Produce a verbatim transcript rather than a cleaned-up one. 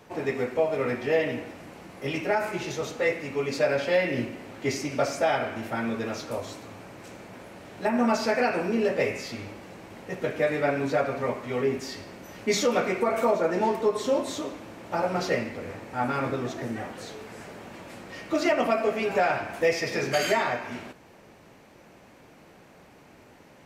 di quel povero Regeni e li traffici sospetti con i saraceni che sti bastardi fanno de nascosto. L'hanno massacrato in mille pezzi e perché avevano usato troppi olezzi. Insomma che qualcosa di molto zozzo arma sempre a mano dello scagnozzo. Così hanno fatto finta di essersi sbagliati